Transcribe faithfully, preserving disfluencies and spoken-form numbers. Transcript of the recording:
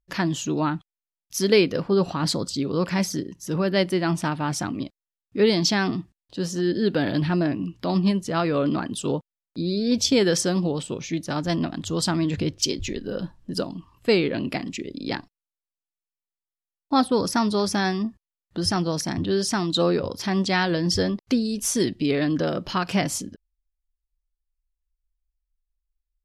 看书啊之类的，或者滑手机，我都开始只会在这张沙发上面，有点像就是日本人他们冬天只要有了暖桌，一切的生活所需只要在暖桌上面就可以解决的那种废人感觉一样。话说我上周三不是上周三就是上周有参加人生第一次别人的 podcast 的